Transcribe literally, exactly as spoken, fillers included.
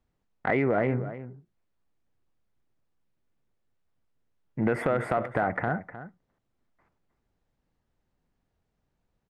ايوه ايوه. ده السؤال الصعب بتاعك ها.